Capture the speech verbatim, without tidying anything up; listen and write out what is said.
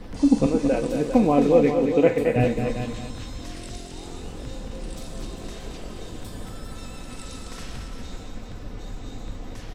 ¿Cómo conoces algo? Es como algo de cultura general.